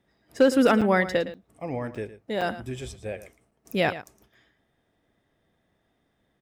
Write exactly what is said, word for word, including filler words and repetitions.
So this was unwarranted. Unwarranted. Yeah. Dude's just a dick. Yeah. yeah.